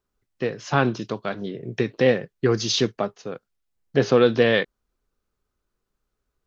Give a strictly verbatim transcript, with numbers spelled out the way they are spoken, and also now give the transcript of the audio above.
で、さんじとかに出て、よじ出発。で、それで、